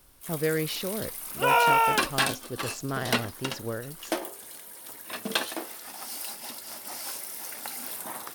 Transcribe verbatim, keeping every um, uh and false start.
How very short. Lord Chelford paused with a smile at these words.